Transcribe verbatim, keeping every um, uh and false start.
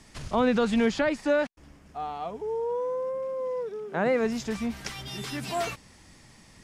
On est dans une chaise. Ah ouh. Allez, vas-y, je te suis. Je sais pas.